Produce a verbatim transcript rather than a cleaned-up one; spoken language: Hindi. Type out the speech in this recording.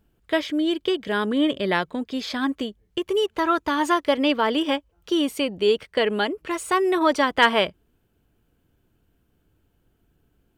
कश्मीर के ग्रामीण इलाकों की शांति इतनी तरोताजा करने वाली है कि इसे देख कर मन प्रसन्न हो जाता है।